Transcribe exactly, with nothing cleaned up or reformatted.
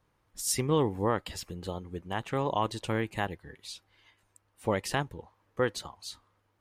Similar work has been done with natural auditory categories, for example, bird songs.